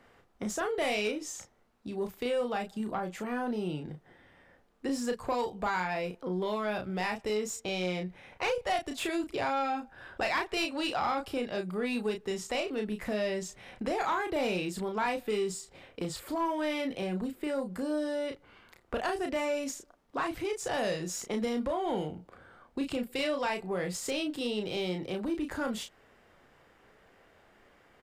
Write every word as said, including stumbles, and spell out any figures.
And some days you will feel like you are drowning. This is a quote by Laura Mathis, and ain't that the truth, y'all? Like, I think we all can agree with this statement, because there are days when life is is flowing and we feel good, but other days life hits us and then boom, we can feel like we're sinking and, and we become sh-